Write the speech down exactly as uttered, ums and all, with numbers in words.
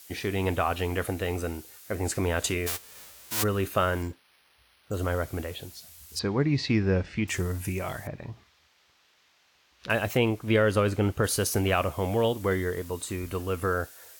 You're shooting and dodging different things and everything's coming at you. Really fun. Those are my recommendations. So where do you see the future of V R heading? I, I think V R is always going to persist in the out-of-home world where you're able to deliver